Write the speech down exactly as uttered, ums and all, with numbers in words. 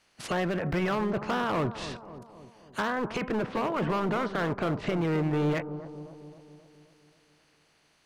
flavoured it beyond the clouds. And keeping the flow as one does, and continuing the